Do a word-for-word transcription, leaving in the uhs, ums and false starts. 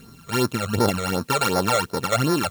Oikein huomioon on todella vaikeaa, vähän yllättävää.